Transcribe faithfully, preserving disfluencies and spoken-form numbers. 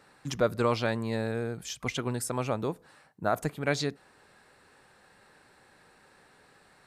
liczbę wdrożeń wśród poszczególnych samorządów. No a w takim razie